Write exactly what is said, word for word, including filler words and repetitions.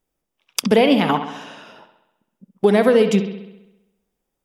But anyhow, whenever they do